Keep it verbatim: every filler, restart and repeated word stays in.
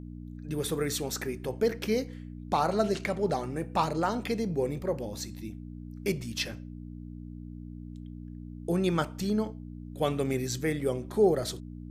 di questo brevissimo scritto, perché parla del Capodanno e parla anche dei buoni propositi. E dice: ogni mattino, quando mi risveglio ancora